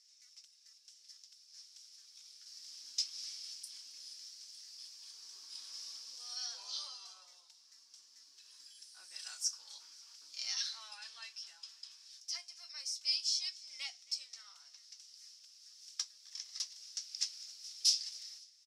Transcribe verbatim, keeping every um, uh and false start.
Spaceship Neptune on.